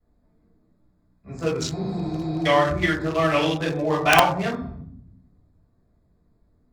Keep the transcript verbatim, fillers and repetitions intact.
And so we are here to learn a little bit more about him.